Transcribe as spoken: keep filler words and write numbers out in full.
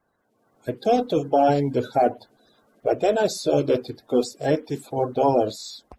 I thought of buying the hat, but then I saw that it cost eighty-four dollars.